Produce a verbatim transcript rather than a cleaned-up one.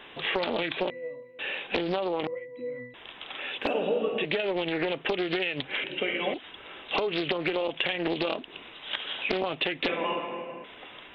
front light play out. There's another one right there. That'll hold it together when you're going to put it in, so you don't, hoses don't get all tangled up. You want to take that off.